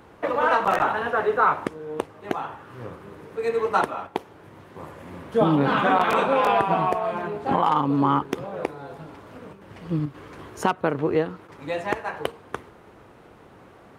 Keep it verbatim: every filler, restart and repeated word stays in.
Itu bertambah, Pak. Karena tadi takut. Iya, Pak. Begitu bertambah. Lama. Hmm. Sabar, Bu ya. Biasanya takut.